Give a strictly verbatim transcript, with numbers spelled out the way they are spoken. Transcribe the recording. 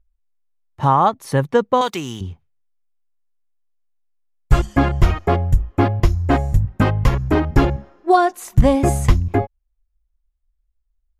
Parts of the body. What's this?